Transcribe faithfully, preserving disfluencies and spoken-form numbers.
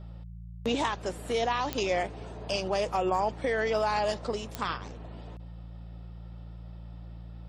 We have to sit out here and wait a long periodically time.